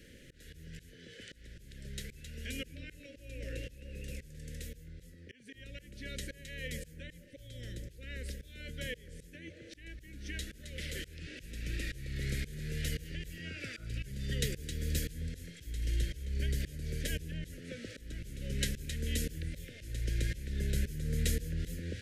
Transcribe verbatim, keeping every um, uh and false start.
And the final award is the L H S A A State Farm Class five A State Championship Trophy. Indiana High School. Head coach Ted Davidson.